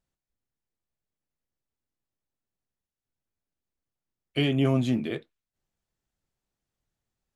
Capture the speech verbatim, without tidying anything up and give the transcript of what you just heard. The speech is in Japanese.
え、日本人で？